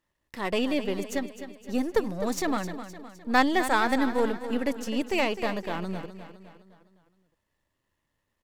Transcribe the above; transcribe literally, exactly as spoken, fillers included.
കടയിലെ വെളിച്ചം എന്ത് മോശമാണ്. നല്ല സാധനം പോലും ഇവിടെ ചീത്തയായിട്ടാണ് കാണുന്നത്.